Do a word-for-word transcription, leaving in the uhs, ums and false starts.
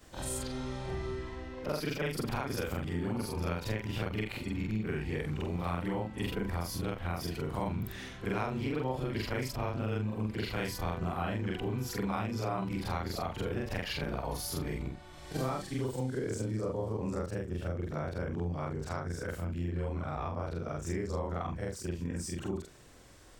Das Gespräch zum Tagesevangelium ist unser täglicher Blick in die Bibel hier im Domradio. Ich bin Carsten Löpp, herzlich willkommen. Wir laden jede Woche Gesprächspartnerinnen und Gesprächspartner ein, mit uns gemeinsam die tagesaktuelle Textstelle auszulegen. Guido Funke ist in dieser Woche unser täglicher Begleiter im Domradio Tagesevangelium. Er arbeitet als Seelsorger am Päpstlichen Institut